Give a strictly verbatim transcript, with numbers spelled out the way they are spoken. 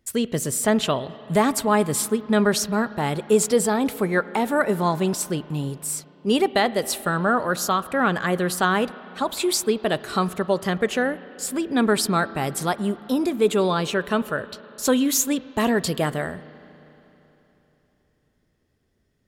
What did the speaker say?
Sleep is essential. That's why the Sleep Number Smart Bed is designed for your ever-evolving sleep needs. Need a bed that's firmer or softer on either side? Helps you sleep at a comfortable temperature? Sleep Number Smart Beds let you individualize your comfort, so you sleep better together.